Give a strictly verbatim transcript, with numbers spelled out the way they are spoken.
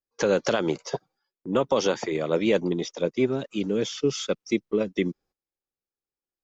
Acte de tràmit: no posa fi a la via administrativa i no és susceptible d'impugnació.